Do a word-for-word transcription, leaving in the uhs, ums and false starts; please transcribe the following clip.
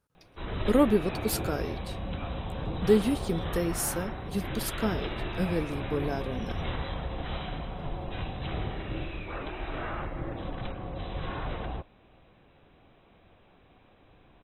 Робів відпускають. Дають їм те й се й відпускають, велій болярине.